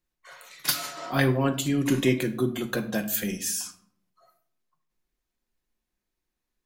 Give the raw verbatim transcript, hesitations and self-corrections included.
I want you to take a good look at that face.